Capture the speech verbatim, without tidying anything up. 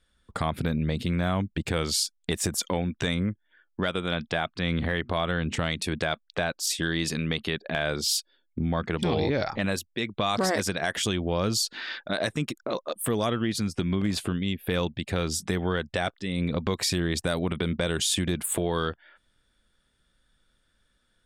confident in making now because it's its own thing rather than adapting Harry Potter and trying to adapt that series and make it as marketable oh, yeah. and as big box right. as it actually was. Uh, I think uh, for a lot of reasons, the movies for me failed because they were adapting a book series that would have been better suited for